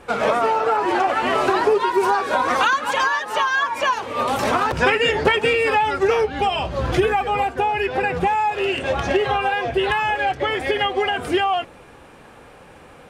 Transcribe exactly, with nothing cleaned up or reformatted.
Alza, alza, alza! Per impedire a un gruppo di lavoratori precari di volantinare a questa inaugurazione!